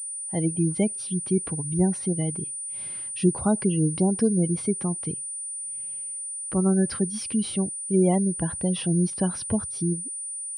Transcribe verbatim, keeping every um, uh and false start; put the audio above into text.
avec des activités pour bien s'évader. Je crois que je vais bientôt me laisser tenter. Pendant notre discussion, Léa nous partage son histoire sportive